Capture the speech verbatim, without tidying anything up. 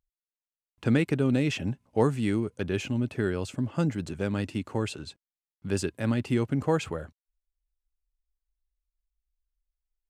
To make a donation or view additional materials from hundreds of M I T courses, visit M I T OpenCourseWare.